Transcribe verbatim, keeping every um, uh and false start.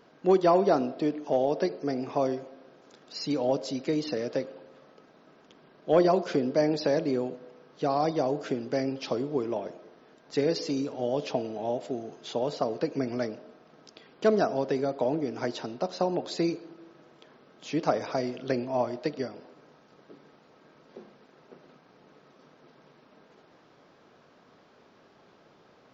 沒有人奪我的命去，是我自己捨的。我有權柄捨了，也有權柄取回來，這是我從我父所受的命令。今日我哋嘅講員係陳德修牧師，主題係另外的羊。